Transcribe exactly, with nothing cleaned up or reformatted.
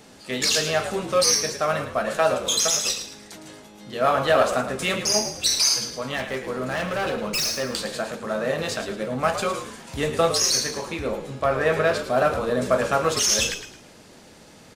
que yo tenía juntos que estaban emparejados los cachos. Llevaban ya bastante tiempo, se suponía que era una hembra, le volví a hacer un sexaje por A D N, salió que era un macho, y entonces les he cogido un par de hembras para poder emparejarlos y poder